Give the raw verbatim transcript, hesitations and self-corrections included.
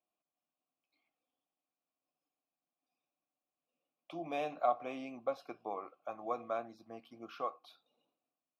Two men are playing basketball and one man is making a shot.